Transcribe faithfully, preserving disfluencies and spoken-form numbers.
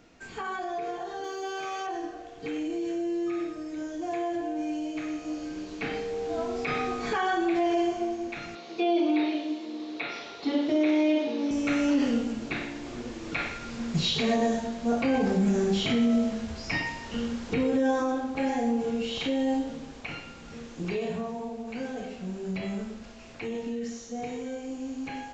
Shut up my old shoes, put on a brand new shirt, get home early from work. If you say